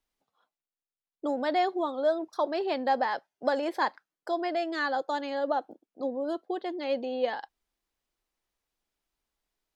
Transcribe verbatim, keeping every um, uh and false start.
หนูไม่ได้ห่วงเรื่องเขาไม่เห็น แต่แบบบริษัทก็ไม่ได้งานแล้วตอนนี้ แล้วแบบหนูไม่รู้จะพูดยังไงดีอะ